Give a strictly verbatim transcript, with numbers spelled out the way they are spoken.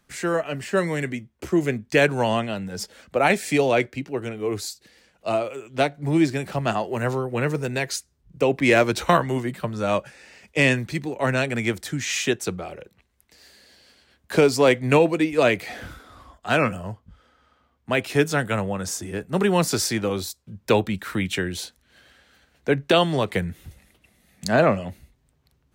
sure I'm sure I'm going to be proven dead wrong on this, but I feel like people are going to go uh that movie is going to come out whenever whenever the next dopey Avatar movie comes out, and people are not going to give two shits about it. Cuz like nobody, like I don't know, my kids aren't going to want to see it. Nobody wants to see those dopey creatures. They're dumb looking. I don't know.